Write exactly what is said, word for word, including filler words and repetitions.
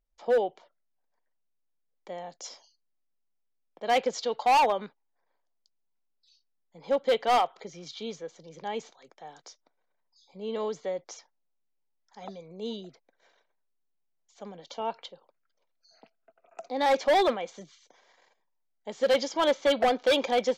hope that that I could still call him, and he'll pick up because he's Jesus and he's nice like that, and he knows that I'm in need of someone to talk to. And I told him, I said, I said, I just want to say one thing. Can I just